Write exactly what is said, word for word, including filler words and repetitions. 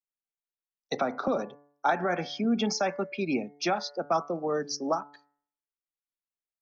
If I could, I'd write a huge encyclopedia just about the words luck.